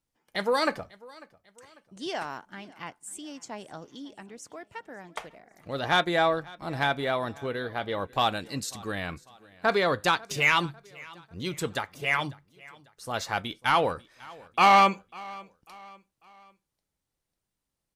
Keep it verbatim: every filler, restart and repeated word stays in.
And Veronica. And Veronica. And Veronica. Yeah, I'm at C H I L E underscore Pepper on Twitter. Or the Happy Hour on Happy Hour on Twitter, Happy Hour Pod on Instagram, happy hour dot com, and youtube dot com slash Happy Hour. Um,